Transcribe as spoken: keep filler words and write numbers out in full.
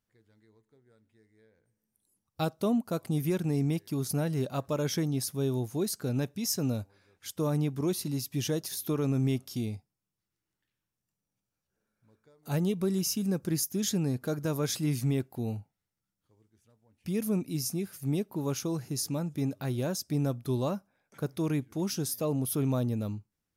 О том, как неверные Мекки узнали о поражении своего войска, написано, что они бросились бежать в сторону Мекки. Они были сильно пристыжены, когда вошли в Мекку. Первым из них в Мекку вошел Хисман бин Аяс бин Абдулла, который позже стал мусульманином.